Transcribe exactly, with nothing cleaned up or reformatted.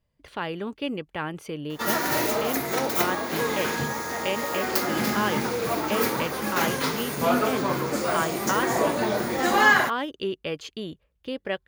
फाइलों के निपटान से लेकर M O R P H, N H A I, N H I D C L, I R C E, I A H E के प्रक